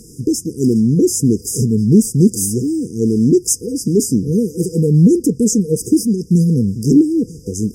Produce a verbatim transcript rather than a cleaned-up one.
bist du einen Mischmix. Einen Mischmix? Ja, einen Mix aus Mischen. Ja, also eine Minte bisschen aus Küchen und Namen. Genau, da sind